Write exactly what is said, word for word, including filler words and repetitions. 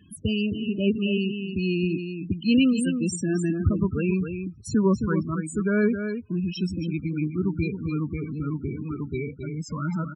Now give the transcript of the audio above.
Spain. He gave me the beginnings of this sermon probably two or three months ago, and he's just been giving me little bit, little bit, little bit, little bit. So I have